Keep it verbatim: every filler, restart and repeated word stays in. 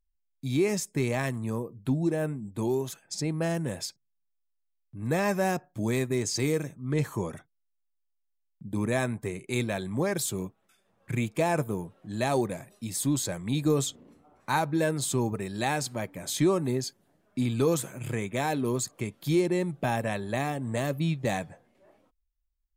y este año duran dos semanas. Nada puede ser mejor. Durante el almuerzo, Ricardo, Laura y sus amigos hablan sobre las vacaciones y los regalos que quieren para la Navidad.